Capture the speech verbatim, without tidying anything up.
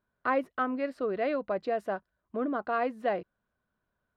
आयज आमगेर सोयऱ्या येवपाचीं आसा म्हूण म्हाका आयज जाय.